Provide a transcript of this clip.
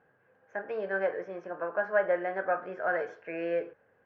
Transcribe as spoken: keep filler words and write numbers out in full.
Something you don't get to see in Singapore because why the landed properties all like straight